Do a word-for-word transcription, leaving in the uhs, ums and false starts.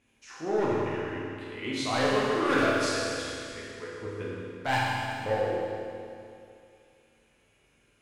Extraordinary case I ever heard of, said Mister Pickwick with an emphatic bow.